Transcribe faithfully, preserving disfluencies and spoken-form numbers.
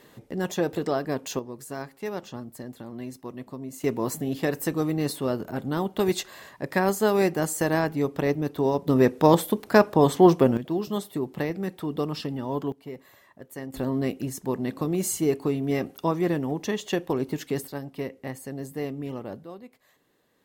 Inače, predlagač ovog zahtjeva, član Centralne izborne komisije Bosne i Hercegovine, Suad Arnautović, kazao je da se radi o predmetu obnove postupka po službenoj dužnosti u predmetu donošenja odluke Centralne izborne komisije kojim je ovjereno učešće političke stranke S N S D Milorad Dodik